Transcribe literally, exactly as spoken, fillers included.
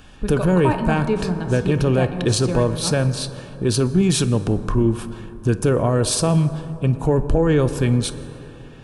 The very fact that intellect is above sense is a reasonable proof that there are some incorporeal things